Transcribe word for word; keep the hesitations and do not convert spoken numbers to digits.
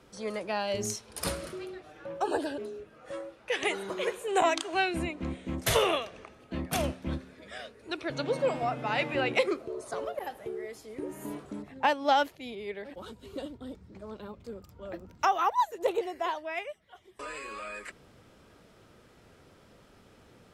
Unit, guys. Oh my god. Guys, it's not closing. The principal's gonna walk by and be like, someone has anger issues. I love theater. Why am I like going out to a club? Oh, I wasn't thinking it that way.